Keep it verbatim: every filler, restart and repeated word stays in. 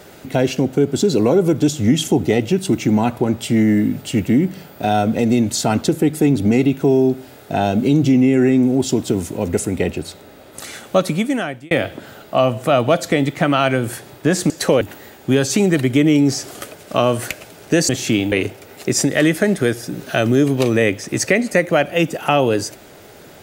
Educational purposes, a lot of it just useful gadgets which you might want to, to do, um, and then scientific things, medical, um, engineering, all sorts of, of different gadgets. Well, to give you an idea of uh, what's going to come out of this toy, we are seeing the beginnings of this machine. It's an elephant with uh, movable legs. It's going to take about eight hours